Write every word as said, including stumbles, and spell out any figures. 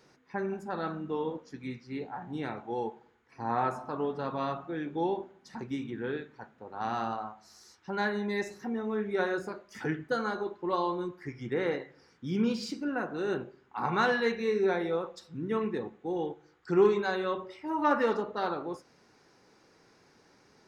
한 사람도 죽이지 아니하고 다 사로잡아 끌고 자기 길을 갔더라. 하나님의 사명을 위하여서 결단하고 돌아오는 그 길에 이미 시글락은 아말렉에 의하여 점령되었고 그로 인하여 폐허가 되어졌다라고